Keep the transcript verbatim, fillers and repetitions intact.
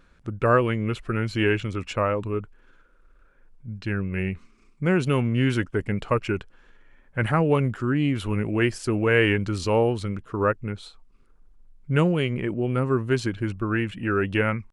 The darling mispronunciations of childhood. Dear me, there is no music that can touch it, and how one grieves when it wastes away and dissolves into correctness, knowing it will never visit his bereaved ear again.